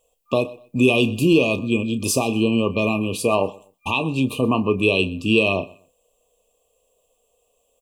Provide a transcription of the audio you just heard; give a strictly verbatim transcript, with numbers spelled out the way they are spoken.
But the idea, you know, you decide you're going to go bet on yourself. How did you come up with the idea